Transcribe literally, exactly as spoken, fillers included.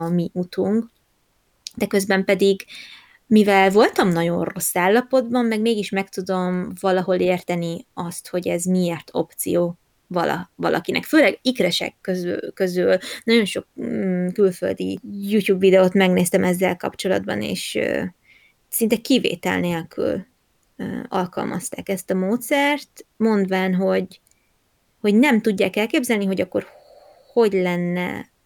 a mi utunk, de közben pedig, mivel voltam nagyon rossz állapotban, meg mégis meg tudom valahol érteni azt, hogy ez miért opció vala, valakinek. Főleg ikresek közül, közül nagyon sok mm, külföldi YouTube videót megnéztem ezzel kapcsolatban, és uh, szinte kivétel nélkül uh, alkalmazták ezt a módszert, mondván, hogy, hogy nem tudják elképzelni, hogy akkor hogy lenne